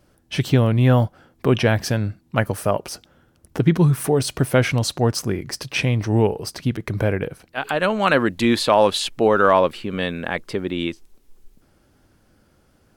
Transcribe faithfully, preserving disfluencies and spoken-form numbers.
Shaquille O'Neal, Bo Jackson, Michael Phelps. The people who force professional sports leagues to change rules to keep it competitive. I don't want to reduce all of sport or all of human activity